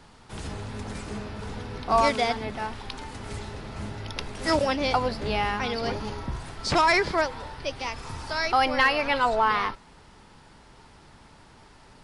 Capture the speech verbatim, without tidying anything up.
Oh, you're dead. You're one hit. I was, yeah. I knew it. Sorry for pickaxe. Sorry. Oh, and now you're gonna laugh.